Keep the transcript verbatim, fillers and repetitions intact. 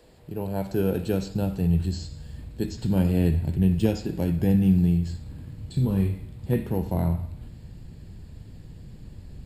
You don't have to adjust nothing, it just fits to my head. I can adjust it by bending these to my head profile.